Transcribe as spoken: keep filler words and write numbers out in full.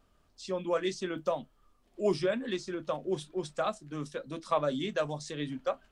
si on doit laisser le temps aux jeunes, laisser le temps au, au staff de, faire, de travailler, d'avoir ces résultats.